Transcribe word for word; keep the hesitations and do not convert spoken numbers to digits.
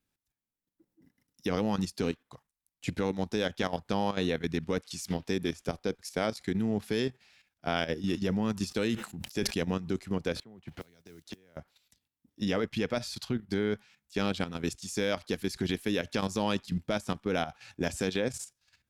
il y a vraiment un historique, quoi. Tu peux remonter à quarante ans et il y avait des boîtes qui se montaient, des startups, et cetera. Ce que nous, on fait, euh, il y, y a moins d'historique ou peut-être qu'il y a moins de documentation où tu peux regarder, OK, euh, il y a, ouais, puis il n'y a pas ce truc de, tiens, j'ai un investisseur qui a fait ce que j'ai fait il y a quinze ans et qui me passe un peu la, la sagesse.